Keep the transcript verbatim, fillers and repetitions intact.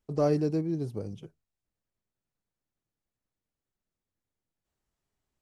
dahil edebiliriz bence.